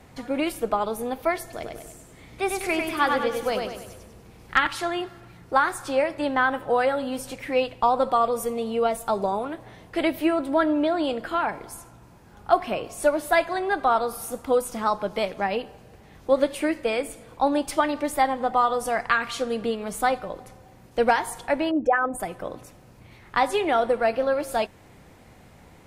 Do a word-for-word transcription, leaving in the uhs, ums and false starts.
to produce the bottles in the first place. This creates hazardous waste. Actually, last year, the amount of oil used to create all the bottles in the U S alone could have fueled one million cars. Okay, so recycling the bottles is supposed to help a bit, right? Well, the truth is, only twenty percent of the bottles are actually being recycled. The rest are being downcycled. As you know, the regular recycling